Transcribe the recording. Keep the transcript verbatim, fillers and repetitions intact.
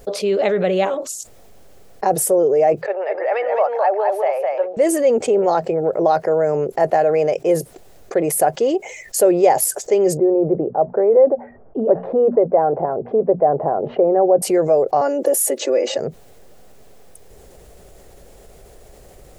to everybody else. Absolutely. I couldn't agree. I mean, look, I will, I will say, say the visiting team locking, locker room at that arena is pretty sucky. So yes, things do need to be upgraded, yeah. but keep it downtown. Keep it downtown. Shayna, what's your vote on this situation?